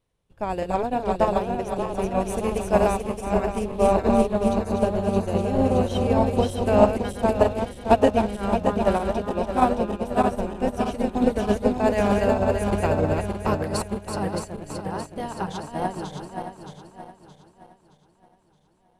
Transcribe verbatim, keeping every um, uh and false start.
Cale, la marea totală a investițiilor se ridică la aproximativ un milion cinci sute de mii de euro și au fost fixate atât din bani de la bugetul local, din Ministerul Sănătății și din Fondul de Dezvoltare al Spitalului. A crescut serviciilor, așadar,